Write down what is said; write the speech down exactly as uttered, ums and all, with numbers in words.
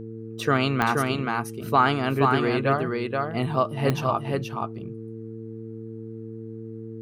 terrain masking, terrain masking, flying under, flying the, radar, under the radar, and he- hedge, hop- hedge hopping.